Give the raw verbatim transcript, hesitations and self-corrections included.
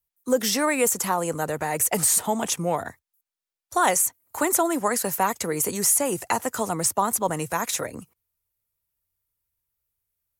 luxurious Italian leather bags, and so much more. Plus, Quince only works with factories that use safe, ethical, and responsible manufacturing.